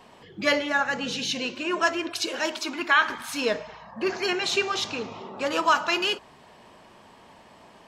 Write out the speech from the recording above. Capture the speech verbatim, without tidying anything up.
قال لي غادي يجي شريكي وغادي غيكتب لك عقد السير. قلت ليه ماشي مشكل. قال لي واه عطيني